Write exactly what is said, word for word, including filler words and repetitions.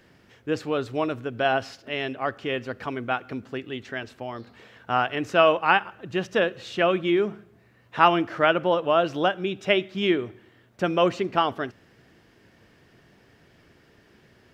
This was one of the best, and our kids are coming back completely transformed. Uh, and so I, just to show you how incredible it was, let me take you to Motion Conference.